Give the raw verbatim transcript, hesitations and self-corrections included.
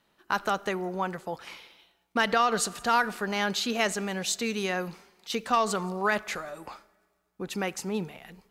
I thought they were wonderful. My daughter's a photographer now, and she has them in her studio. She calls them retro, which makes me mad.